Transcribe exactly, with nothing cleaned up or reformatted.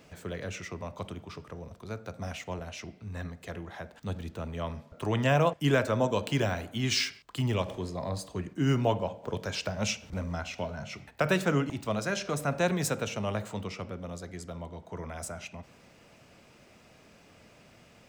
főleg elsősorban a katolikusokra vonatkozott, tehát más vallású nem kerülhet Nagy-Britannia trónjára, illetve maga a király is kinyilatkozza azt, hogy ő maga protestáns, nem más vallású. Tehát egyfelől itt van az eskü, aztán természetesen a legfontosabb ebben az egészben maga a koronázásnak.